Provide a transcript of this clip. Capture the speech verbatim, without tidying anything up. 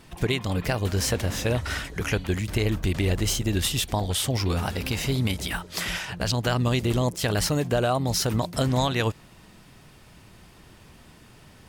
Dans le cadre de cette affaire, le club de l'U T L P B a décidé de suspendre son joueur avec effet immédiat. La gendarmerie des Landes tire la sonnette d'alarme en seulement un an. Les